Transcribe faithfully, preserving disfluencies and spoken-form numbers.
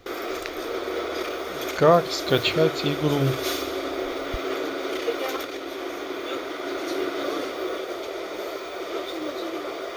Как скачать игру?